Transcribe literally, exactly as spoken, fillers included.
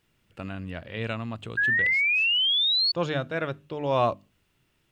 ja Eira Noma George Best. Tosiaan tervetuloa